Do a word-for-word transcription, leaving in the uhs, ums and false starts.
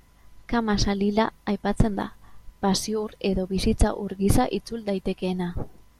Kama-salila aipatzen da, pasio-ur edo bizitza-ur gisa itzul daitekeena.